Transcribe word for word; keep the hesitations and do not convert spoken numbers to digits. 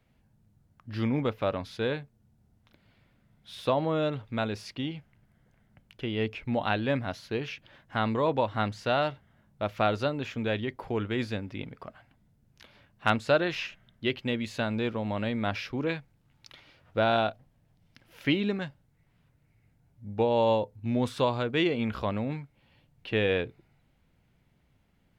جنوب فرانسه، ساموئل مالسکی که یک معلم هستش همراه با همسر و فرزندشون در یک کلبه زندگی میکنن. همسرش یک نویسنده رمانای مشهوره و فیلم با مصاحبه این خانم که